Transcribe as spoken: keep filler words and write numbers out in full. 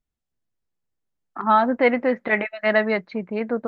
हाँ तो तेरी तो स्टडी वगैरह भी अच्छी थी तो तो